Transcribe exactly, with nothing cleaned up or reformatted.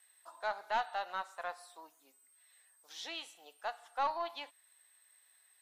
когда-то нас рассудит. В жизни, как в колоде